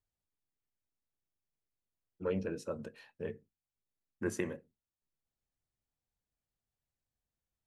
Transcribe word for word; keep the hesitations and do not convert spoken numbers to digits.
Muy interesante. Eh, decime.